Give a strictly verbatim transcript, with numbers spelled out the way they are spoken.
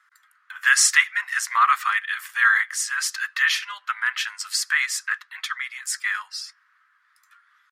This statement is modified if there exist additional dimensions of space at intermediate scales.